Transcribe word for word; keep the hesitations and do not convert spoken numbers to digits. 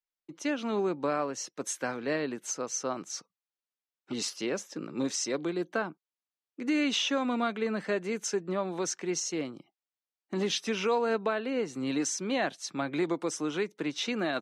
Мятежно улыбалась, подставляя лицо солнцу. Естественно, мы все были там. Где еще мы могли находиться днем в воскресенье? Лишь тяжелая болезнь или смерть могли бы послужить причиной